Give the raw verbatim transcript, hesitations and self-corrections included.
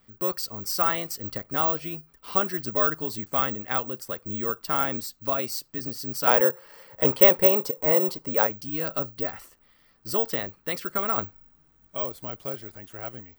books on science and technology, hundreds of articles you'd find in outlets like New York Times, Vice, Business Insider, and campaigned to end the idea of death. Zoltan, thanks for coming on. Oh, it's my pleasure. Thanks for having me.